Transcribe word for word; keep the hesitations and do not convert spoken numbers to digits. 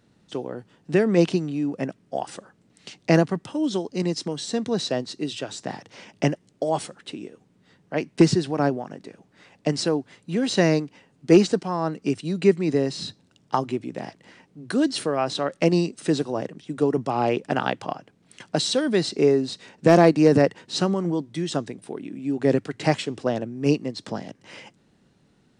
store, they're making you an offer. And a proposal in its most simplest sense is just that, an offer to you, right? This is what I want to do. And so you're saying, based upon if you give me this, I'll give you that. Goods for us are any physical items. You go to buy an iPod. A service is that idea that someone will do something for you. You'll get a protection plan, a maintenance plan.